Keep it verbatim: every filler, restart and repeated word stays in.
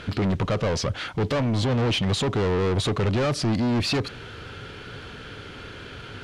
Кто не покатался. Вот там зона очень высокая, высокой радиации, и все...